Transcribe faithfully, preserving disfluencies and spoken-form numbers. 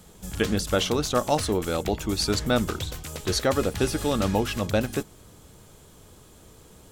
Fitness specialists are also available to assist members. Discover the physical and emotional benefits